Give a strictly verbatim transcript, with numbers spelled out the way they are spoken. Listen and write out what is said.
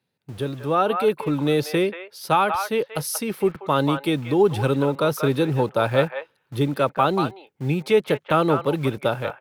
जलद्वार के खुलने से साठ से अस्सी फुट पानी के दो झरनों का सृजन होता है जिनका पानी नीचे चट्टानों पर गिरता है।